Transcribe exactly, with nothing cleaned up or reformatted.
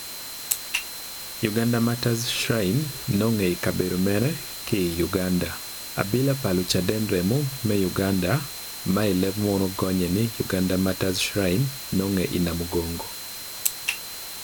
Uganda Martyrs Shrine nonge i kabedo mene ki Uganda. Abila pa lucaden remo me Uganda ma ileb mono gonye ni Uganda Martyrs Shrine nonge i Namugongo.